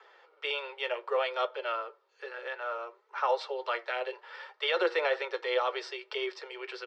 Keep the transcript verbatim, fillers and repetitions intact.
being, you know, growing up in a, in a in a household like that. And the other thing I think that they obviously gave to me, which was